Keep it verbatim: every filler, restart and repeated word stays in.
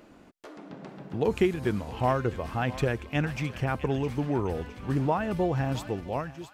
Located in the heart of the high-tech energy capital of the world, Reliable has the largest